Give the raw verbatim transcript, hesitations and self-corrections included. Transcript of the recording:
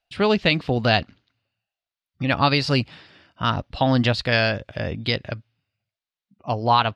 it's really thankful that, you know, obviously uh, Paul and Jessica uh, get a, a lot of